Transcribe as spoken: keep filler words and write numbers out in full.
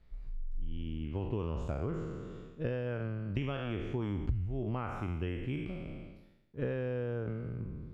e voltou a não estar hoje. Uh, Di Maria foi o pivô máximo da equipa. Uh,